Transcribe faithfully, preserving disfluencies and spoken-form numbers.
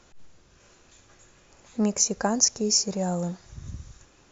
мексиканские сериалы